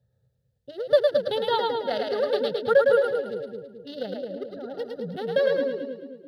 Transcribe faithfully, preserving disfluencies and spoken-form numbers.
ఇంత శుభ్రంగా ఉంది రైలు నేనెప్పుడూ చూడలేదు. ఈ రైలు చాలా శుభ్రంగా ఉంది.